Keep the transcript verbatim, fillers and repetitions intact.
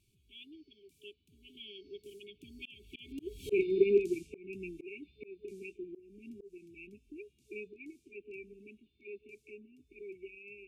La determinación de la firma, pero ahora en la versión en inglés, que es de Matt Woman o de Manifest. Y bueno, pues al momento parece que no, pero ya